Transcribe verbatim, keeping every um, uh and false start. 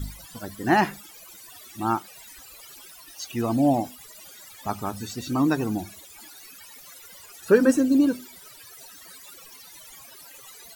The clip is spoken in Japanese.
とか言ってね。まあ、地球はもう爆発してしまうんだけども、そういう目線で見る。